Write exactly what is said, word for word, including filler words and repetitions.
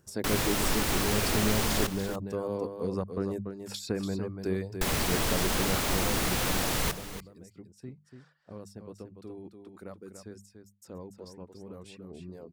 Se každý něco měl tři dny na to zaplnit tři minuty instrukcí a vlastně potom tu, tu krabici celou poslat tomu dalšímu umělci.